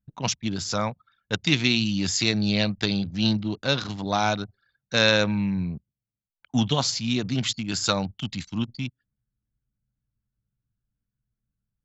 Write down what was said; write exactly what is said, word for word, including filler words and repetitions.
conspiração, a T V I e a C N N têm vindo a revelar um, o dossiê de investigação Tutti Frutti.